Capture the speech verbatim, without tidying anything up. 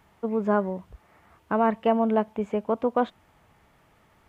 বুঝাবো আমার কেমন লাগতেছে, কত কষ্ট